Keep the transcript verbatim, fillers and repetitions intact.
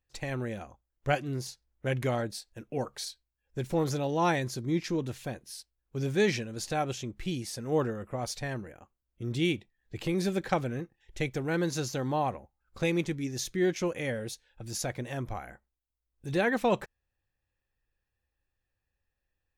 Tamriel, Bretons, Redguards, and Orcs, that forms an alliance of mutual defense, with a vision of establishing peace and order across Tamriel. Indeed, the kings of the Covenant take the Remnants as their model, claiming to be the spiritual heirs of the Second Empire. The Daggerfall